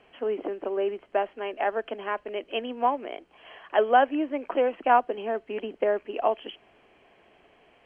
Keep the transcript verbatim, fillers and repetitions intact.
especially since a lady's best night ever can happen at any moment. I love using Clear Scalp and Hair Beauty Therapy Ultra